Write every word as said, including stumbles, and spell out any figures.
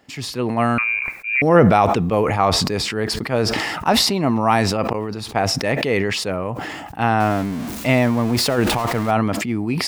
interested to learn more about the boathouse districts because I've seen them rise up over this past decade or so. Um, and when we started talking about them a few weeks